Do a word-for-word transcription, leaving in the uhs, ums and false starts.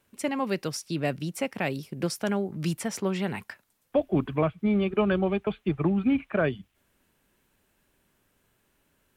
nemovitostí ve více krajích dostanou více složenek. Pokud vlastní někdo nemovitosti v různých krajích,